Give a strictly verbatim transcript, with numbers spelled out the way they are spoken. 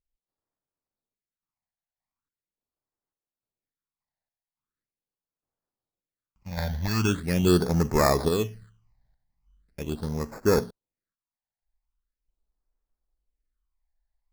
And here it is rendered in the browser. Everything looks good.